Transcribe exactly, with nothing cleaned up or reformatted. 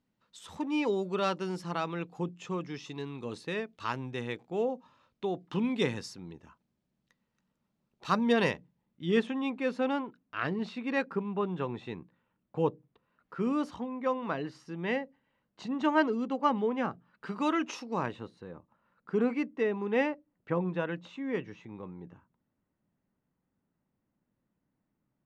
손이 오그라든 사람을 고쳐주시는 것에 반대했고 또 분개했습니다. 반면에 예수님께서는 안식일의 근본 정신, 곧 그 성경 말씀의 진정한 의도가 뭐냐? 그거를 추구하셨어요. 그러기 때문에 병자를 치유해 주신 겁니다.